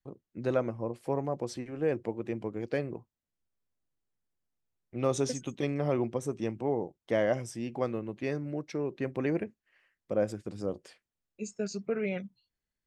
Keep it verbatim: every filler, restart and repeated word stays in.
de la mejor forma posible el poco tiempo que tengo. No sé si tú Es- tengas algún pasatiempo que hagas así cuando no tienes mucho tiempo libre para desestresarte. Está súper bien.